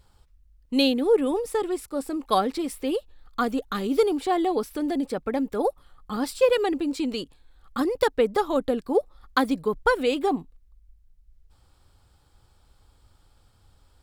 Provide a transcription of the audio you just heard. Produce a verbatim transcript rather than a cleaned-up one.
నేను room service కోసం call చేస్తే, అది ఐదు నిమిషాల్లో వస్తుందని చెప్పడంతో ఆశ్చర్యమనిపించింది. అంత పెద్ద హోటల్కు అది గొప్ప వేగం!